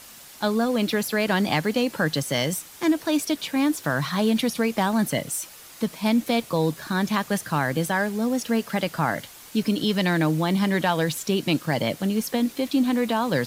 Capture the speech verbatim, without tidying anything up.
a low interest rate on everyday purchases, and a place to transfer high interest rate balances. The PenFed Gold contactless card is our lowest rate credit card. You can even earn a one hundred dollars statement credit when you spend fifteen hundred dollars